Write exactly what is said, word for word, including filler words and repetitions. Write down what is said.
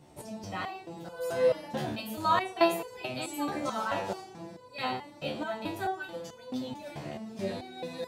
It's like basically it's like yeah, it, it's like drinking.